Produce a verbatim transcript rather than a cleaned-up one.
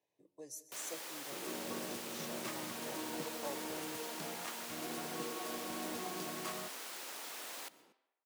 It was the second day of the show.